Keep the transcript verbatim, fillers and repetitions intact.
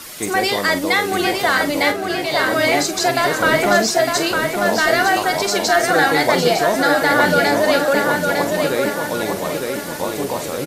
अज्ञान मुलीमुळे शिक्षकास पाच वर्षाची कारावासाची शिक्षा सुनावण्यात आली आहे. नऊ दहा दोन हजार एकोणीस